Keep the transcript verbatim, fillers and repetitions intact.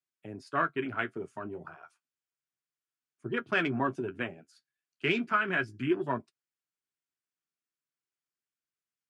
and start getting hyped for the fun you'll have. Forget planning months in advance. Game Time has deals on